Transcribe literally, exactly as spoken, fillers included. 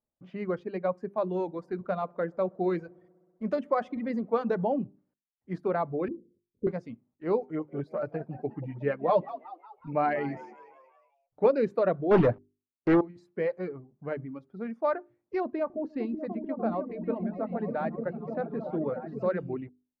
Contigo, achei legal o que você falou, gostei do canal por causa de tal coisa. Então, tipo, acho que de vez em quando é bom estourar a bolha, porque assim, eu, eu, eu estou até com um pouco de, de ego alto, mas quando eu estouro a bolha, eu espero, vai vir umas pessoas de fora, e eu tenho a consciência de que o canal tem pelo menos a qualidade para que se a pessoa estoure a bolha